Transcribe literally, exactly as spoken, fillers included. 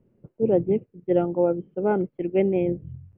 abaturage kugira ngo babisobanukirwe neza